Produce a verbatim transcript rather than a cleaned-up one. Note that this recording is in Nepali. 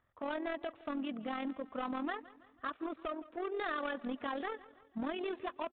कर्नाटक संगीत गायनको क्रममा आफ्नो सम्पूर्ण आवाज निकाल्दा मैले उसलाई